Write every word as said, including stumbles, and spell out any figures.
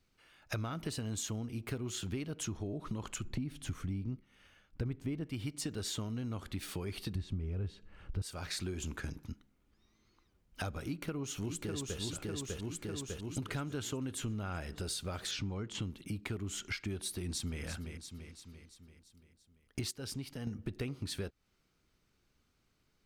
Er mahnte seinen Sohn Ikarus, weder zu hoch noch zu tief zu fliegen, damit weder die Hitze der Sonne noch die Feuchte des Meeres das Wachs lösen könnten. Aber Ikarus wusste Ikarus es besser, wusste es besser, wusste es besser und kam der Sonne zu nahe. Das Wachs schmolz und Ikarus stürzte ins Meer. Ist das nicht ein bedenkenswerter